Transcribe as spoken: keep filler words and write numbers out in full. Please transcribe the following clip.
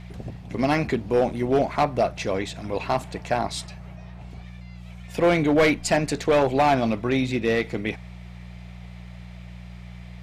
From an anchored boat you won't have that choice and will have to cast. Throwing a weight ten to twelve line on a breezy day can be